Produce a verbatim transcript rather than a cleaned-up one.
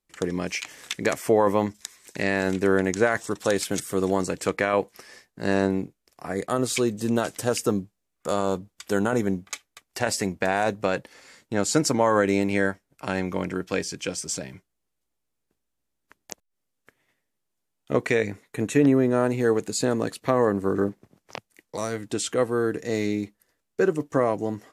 pretty much. I got four of them, and they're an exact replacement for the ones I took out. And I honestly did not test them. Uh, they're not even testing bad, but you know, since I'm already in here, I am going to replace it just the same. Okay, continuing on here with the Samlex power inverter, I've discovered a bit of a problem